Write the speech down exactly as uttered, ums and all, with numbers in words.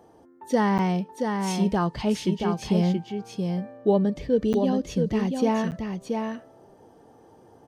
在在祈祷开始之前，我们特别邀请大家